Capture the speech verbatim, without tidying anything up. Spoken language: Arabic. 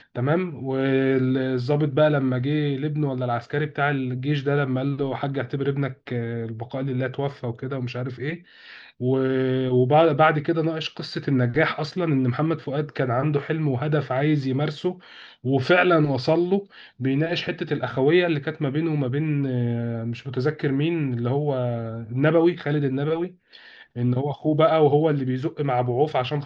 تمام. والضابط بقى لما جه لابنه، ولا العسكري بتاع الجيش ده لما قال له حاج اعتبر ابنك آه، البقاء لله توفى وكده ومش عارف ايه. و- وبعد بعد كده ناقش قصة النجاح أصلا، إن محمد فؤاد كان عنده حلم وهدف عايز يمارسه وفعلا وصل له. بيناقش حتة الأخوية اللي كانت ما بينه وما بين آه، مش متذكر مين، اللي هو النبوي، خالد النبوي. إن هو أخوه بقى، وهو اللي بيزق مع أبو عوف عشان